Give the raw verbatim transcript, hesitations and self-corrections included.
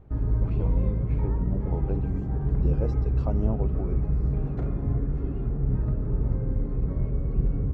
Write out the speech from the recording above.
Confirmé du fait du nombre réduit des restes crâniens retrouvés.